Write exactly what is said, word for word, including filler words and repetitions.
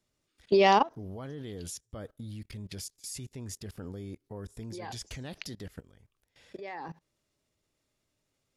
Yeah. what it is, but you can just see things differently, or things are just Yes. connected differently. Yeah.